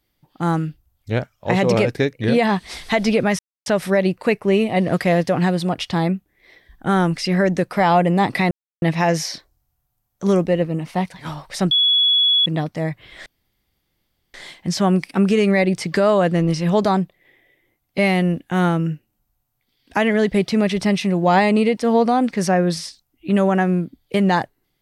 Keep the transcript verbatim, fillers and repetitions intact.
Um, yeah. Also I had to get, kick, yeah. yeah, had to get myself ready quickly. And okay, I don't have as much time. Um, cause you heard the crowd and that kind of has a little bit of an effect. Like, oh, something happened out there. And so I'm, I'm getting ready to go. And then they say, hold on. And, um, I didn't really pay too much attention to why I needed to hold on. Cause I was, you know, when I'm in that